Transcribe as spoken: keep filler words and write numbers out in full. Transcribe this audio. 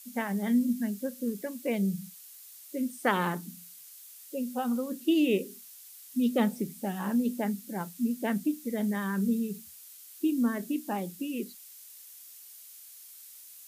จากนั้นมันก็คือต้องเป็นเป็นศาสตร์เป็นความรู้ที่มีการศึกษามีการปรับมีการพิจารณามีที่มาที่ไปที่